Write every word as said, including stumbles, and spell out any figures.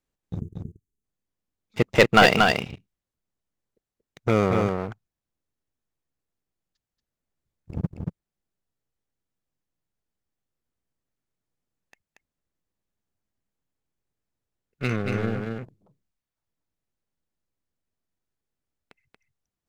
เผ็ดเผ็ดหน่อยหน่อยเออเอออืม